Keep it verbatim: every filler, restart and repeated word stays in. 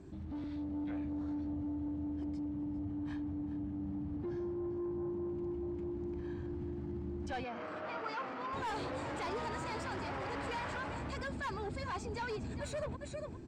小燕，哎，我要疯了！贾一涵他现在上节目，他居然说他跟范某非法性交易，说的不，说的不。